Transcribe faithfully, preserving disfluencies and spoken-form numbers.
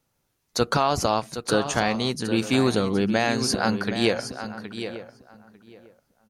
The cause of the Chinese refusal remains unclear.